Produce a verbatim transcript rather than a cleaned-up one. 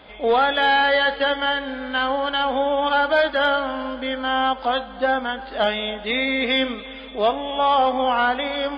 ولا يتمنونه أبدا بما قدمت أيديهم والله عليم